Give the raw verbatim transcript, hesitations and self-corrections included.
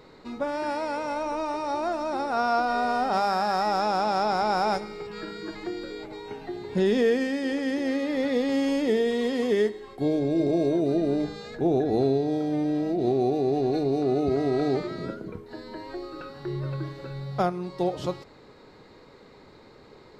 bang hiku antuk set